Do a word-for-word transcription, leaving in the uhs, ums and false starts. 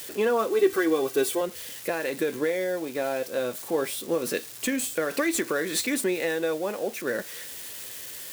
You know what? We did pretty well with this one. Got a good rare. We got, uh, of course, what was it? Two or three super rares, excuse me, and uh, one ultra rare.